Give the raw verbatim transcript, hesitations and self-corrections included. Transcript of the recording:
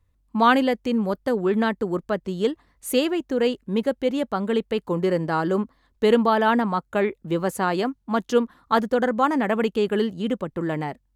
மாநிலத்தின் மொத்த உள்நாட்டு உற்பத்தியில் சேவைத் துறை மிகப்பெரிய பங்களிப்பைக் கொண்டிருந்தாலும், பெரும்பாலான மக்கள் விவசாயம் மற்றும் அது தொடர்பான நடவடிக்கைகளில் ஈடுபட்டுள்ளனர்.